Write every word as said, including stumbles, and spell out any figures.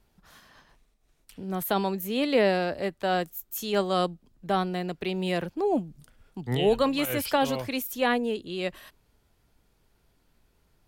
На самом деле это тело, данное, например, ну, Богом, не, если скажут что... христиане, и